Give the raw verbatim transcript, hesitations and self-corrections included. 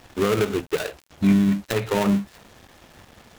really big guys. You take on